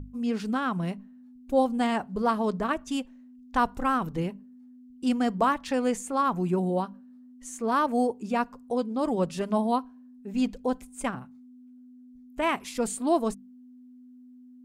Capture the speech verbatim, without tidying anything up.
між нами повне благодаті та правди, і ми бачили славу Його, славу як однородженого від Отця. Те, що Слово